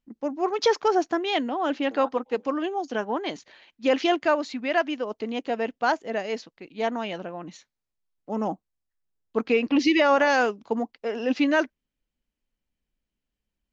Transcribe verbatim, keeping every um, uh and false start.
Por, por muchas cosas también, ¿no? Al fin y al cabo, porque por los mismos dragones. Y al fin y al cabo, si hubiera habido o tenía que haber paz, era eso, que ya no haya dragones, ¿o no? Porque inclusive ahora, como que el, el final,